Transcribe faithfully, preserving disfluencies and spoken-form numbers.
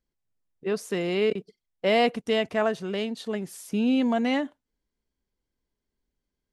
Eu sei. É que tem aquelas lentes lá em cima, né?